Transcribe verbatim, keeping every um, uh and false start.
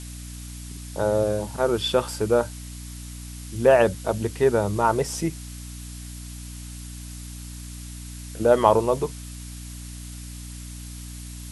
آه هل الشخص ده لعب قبل كده مع ميسي؟ لعب مع رونالدو؟